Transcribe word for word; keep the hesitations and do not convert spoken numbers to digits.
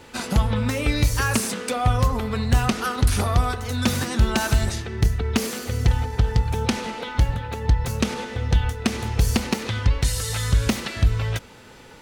Oh, maybe I should go, but now I'm caught in the middle of it.